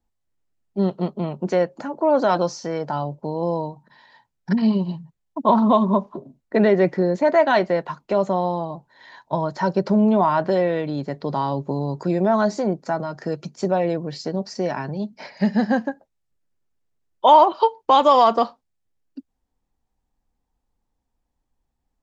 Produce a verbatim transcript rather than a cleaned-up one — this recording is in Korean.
응, 응, 응. 이제 탐 크루즈 아저씨 나오고. 어, 근데 이제 그 세대가 이제 바뀌어서, 어, 자기 동료 아들이 이제 또 나오고, 그 유명한 씬 있잖아. 그 비치발리볼 씬 혹시 아니? 어, 맞아, 맞아.